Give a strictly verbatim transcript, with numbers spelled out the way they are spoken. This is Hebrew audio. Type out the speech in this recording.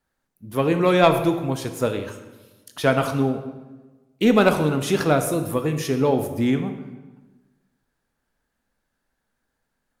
דברים לא יעבדו כמו שצריך. כשאנחנו, אם אנחנו נמשיך לעשות דברים שלא עובדים,